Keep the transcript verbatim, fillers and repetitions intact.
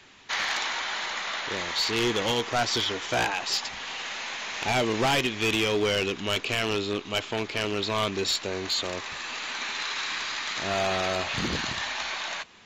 Yeah, see, the old classics are fast. I have a Ride It video where the, my camera's, my phone camera's on this thing, so uh,